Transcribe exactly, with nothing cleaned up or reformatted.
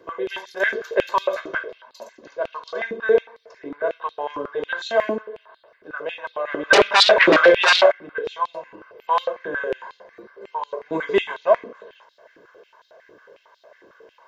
Condition set es todo ese espectro, ¿no? El gasto corriente, el gasto por inversión, la media por habitante o la media inversión por, eh, por municipios, ¿no?